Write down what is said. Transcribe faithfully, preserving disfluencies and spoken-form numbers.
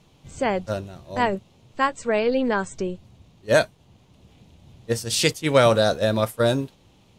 said, turn that on. Oh, that's really nasty. Yep. It's a shitty world out there, my friend.